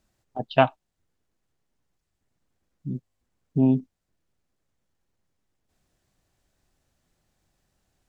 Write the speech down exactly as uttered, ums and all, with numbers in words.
अच्छा। हम्म।